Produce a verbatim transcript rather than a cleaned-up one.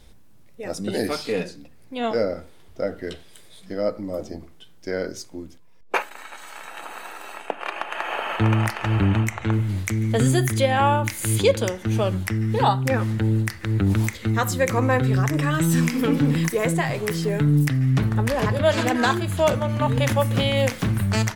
Ja. Das bin Nicht ich. vergessen. Ja. ja, danke. Piraten Martin, der ist gut. Das ist jetzt der vierte schon. Ja. ja. Herzlich willkommen beim Piratencast. Wie heißt der eigentlich hier? Haben wir, haben wir, wir haben nach wie vor immer noch P V P